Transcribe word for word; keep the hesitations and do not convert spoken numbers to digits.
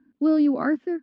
Will you, Arthur?